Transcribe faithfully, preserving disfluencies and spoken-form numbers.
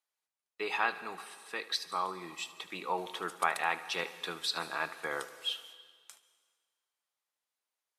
They had no fixed values to be altered by adjectives and adverbs.